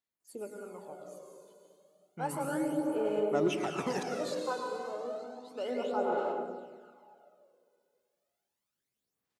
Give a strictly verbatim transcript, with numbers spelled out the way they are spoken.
سيبك منه خالص. إمم. مثلًا آآ ما لوش حل. ما لوش حل خالص، مش لاقية له حل.